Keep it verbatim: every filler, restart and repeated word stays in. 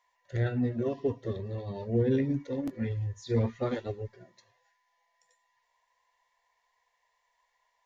Tre anni dopo tornò a Wellington e iniziò a fare l'avvocato.